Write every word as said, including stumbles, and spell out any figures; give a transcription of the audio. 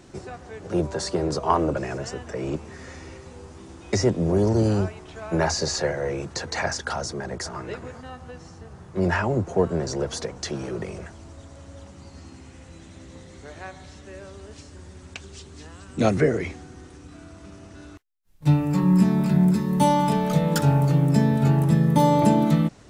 leave the skins on the bananas that they eat. Is it really necessary to test cosmetics on them? I mean, how important is lipstick to you, Dean? Not very.